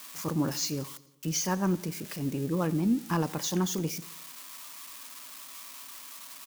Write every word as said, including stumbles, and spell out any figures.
formulació i s'ha de notificar individualment a la persona sol·licitant.